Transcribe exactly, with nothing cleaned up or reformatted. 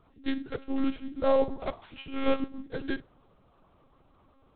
den katholischen Glauben abzuschwören und erlebt